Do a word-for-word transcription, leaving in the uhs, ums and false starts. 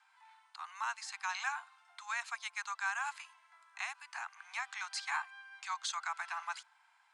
Τον μάδισε καλά, του έφαγε και το καράβι, έπειτα μια κλωτσιά κι όξο καπετάν μαθ...